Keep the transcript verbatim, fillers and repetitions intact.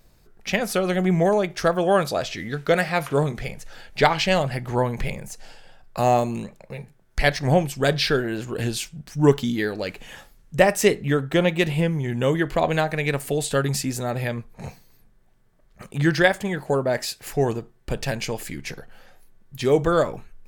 chances are they're going to be more like Trevor Lawrence last year. You're going to have growing pains. Josh Allen had growing pains. Um, I mean, Patrick Mahomes redshirted his, his rookie year. Like, that's it. You're going to get him. You know you're probably not going to get a full starting season out of him. You're drafting your quarterbacks for the potential future. Joe Burrow